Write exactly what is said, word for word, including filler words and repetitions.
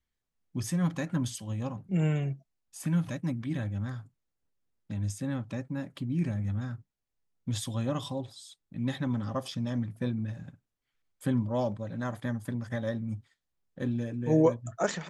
والسينما بتاعتنا مش صغيرة، امم. السينما بتاعتنا كبيرة يا جماعة. يعني السينما بتاعتنا كبيرة يا جماعة، مش صغيرة خالص. إن إحنا ما نعرفش نعمل فيلم، فيلم رعب، ولا نعرف نعمل فيلم خيال علمي. ال ال هو ال اخر